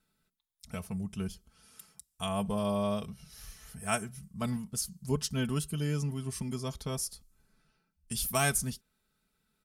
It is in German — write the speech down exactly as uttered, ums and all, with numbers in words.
Ja, vermutlich. Aber ja, man, es wurde schnell durchgelesen, wie du schon gesagt hast. Ich war jetzt nicht